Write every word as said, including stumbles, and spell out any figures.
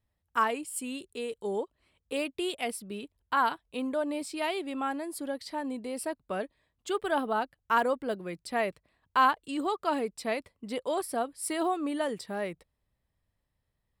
I C A O, A T S B आ इंडोनेशियाई विमानन सुरक्षा निदेशक पर चुप रहबाक आरोप लगबैत छथि आ ईहो कहैत छथि जे ओसब सेहो मिलल छथि।